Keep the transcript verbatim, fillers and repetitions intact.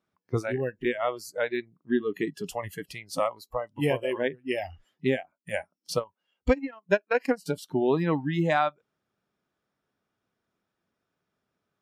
Because you weren't. Yeah, I was. I didn't relocate till twenty fifteen, so I was probably before yeah, they that, right. Were, yeah, yeah, yeah. So, but you know that that kind of stuff's cool. You know, rehab.